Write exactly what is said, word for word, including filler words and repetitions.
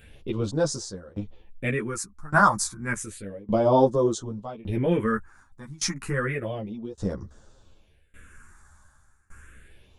It was necessary, and it was pronounced necessary by all those who invited him over, that he should carry an army with him.